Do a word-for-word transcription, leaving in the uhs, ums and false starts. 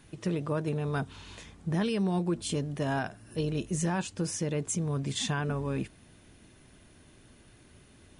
pitali godinama da li je moguće da ili zašto se recimo Dišanovoj